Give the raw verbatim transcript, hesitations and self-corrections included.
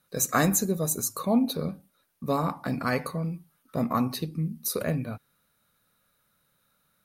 Das Einzige, was es konnte, war, ein Icon beim Antippen zu ändern.